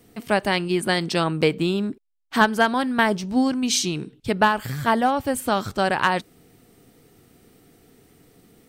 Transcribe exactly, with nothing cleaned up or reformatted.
نفرت انگیز انجام بدیم، همزمان مجبور میشیم که برخلاف ساختار ارزش